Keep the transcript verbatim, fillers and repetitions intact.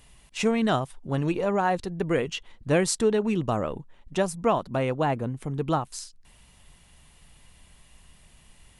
Sure enough, when we arrived at the bridge, there stood a wheelbarrow, just brought by a wagon from the bluffs.